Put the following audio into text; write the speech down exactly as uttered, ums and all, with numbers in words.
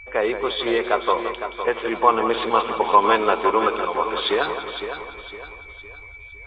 είκοσι τοις εκατό. Έτσι λοιπόν εμείς είμαστε υποχρεωμένοι να τηρούμε την νομοθεσία